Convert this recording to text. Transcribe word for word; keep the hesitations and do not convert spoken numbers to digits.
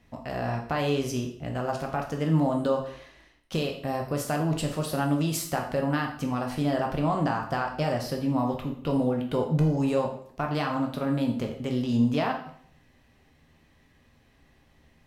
eh, paesi eh, dall'altra parte del mondo che eh, questa luce forse l'hanno vista per un attimo alla fine della prima ondata e adesso è di nuovo tutto molto buio. Parliamo naturalmente dell'India.